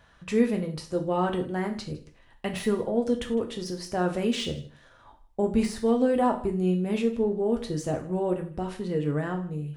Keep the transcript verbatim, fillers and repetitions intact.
driven into the wild Atlantic and feel all the tortures of starvation, or be swallowed up in the immeasurable waters that roared and buffeted around me.